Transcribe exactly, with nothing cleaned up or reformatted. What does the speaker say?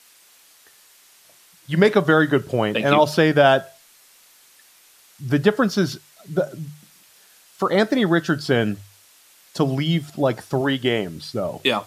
You make a very good point. Thank and you. I'll say that the difference is the, for Anthony Richardson to leave like three games, though. Yeah.